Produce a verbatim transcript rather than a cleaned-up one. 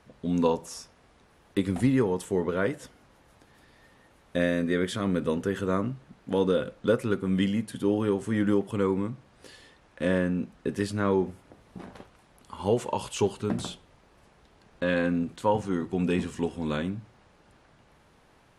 Omdat ik een video had voorbereid. En die heb ik samen met Dante gedaan. We hadden letterlijk een wheelie tutorial voor jullie opgenomen. En het is nou half acht 's ochtends. En twaalf uur komt deze vlog online.